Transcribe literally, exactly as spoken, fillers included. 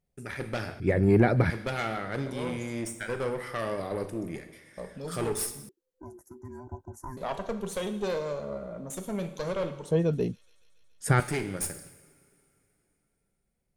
بحبها يعني، لا بحبها، خلاص. عندي استعداد اروحها على طول يعني. طب نظبط. خلاص. اعتقد بورسعيد آه، مسافة من القاهرة لبورسعيد قد ايه؟ ساعتين مثلا.